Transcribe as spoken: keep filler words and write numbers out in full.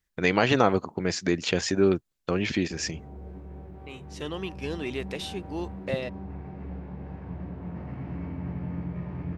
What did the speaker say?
Eu nem imaginava que o começo dele tinha sido tão difícil assim. Sim, se eu não me engano, ele até chegou. É,